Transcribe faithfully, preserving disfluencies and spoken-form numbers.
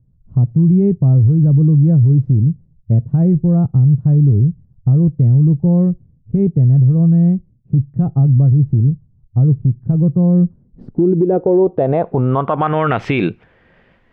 সাঁতুৰিয়েই পাৰ হৈ যাবলগীয়া হৈছিল এঠাইৰ পৰা আন ঠাইলৈ আৰু তেওঁলোকৰ সেই তেনেধৰণে শিক্ষা আগবাঢ়িছিল আৰু শিক্ষাগতৰ স্কুলবিলাকৰো তেনে উন্নতমানৰ নাছিল।